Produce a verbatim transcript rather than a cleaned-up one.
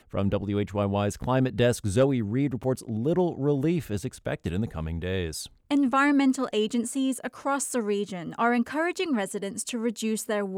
From W H Y Y's Climate Desk, Zoe Reed reports little relief is expected in the coming days. Environmental agencies across the region are encouraging residents to reduce their